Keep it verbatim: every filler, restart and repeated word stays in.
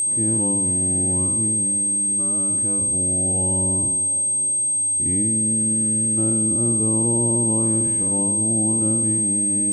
شاكرا وإما كفورا إن الأبرار يشربون من